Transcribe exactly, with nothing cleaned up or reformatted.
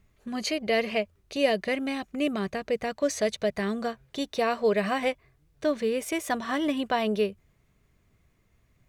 मुझे डर है कि अगर मैं अपने माता पिता को सच बताऊंगा कि क्या हो रहा है, तो वे इसे संभाल नहीं पाएंगे।